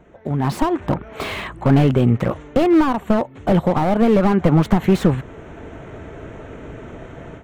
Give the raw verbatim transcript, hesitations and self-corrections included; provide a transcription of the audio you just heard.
un asalto con él dentro. En marzo, el jugador del Levante, Mustafi,